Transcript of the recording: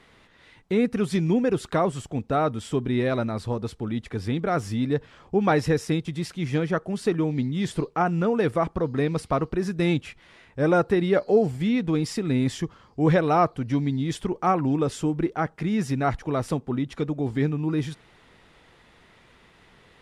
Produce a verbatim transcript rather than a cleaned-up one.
Entre os inúmeros causos contados sobre ela nas rodas políticas em Brasília, o mais recente diz que Janja aconselhou o ministro a não levar problemas para o presidente. Ela teria ouvido em silêncio o relato de um ministro a Lula sobre a crise na articulação política do governo no legislativo.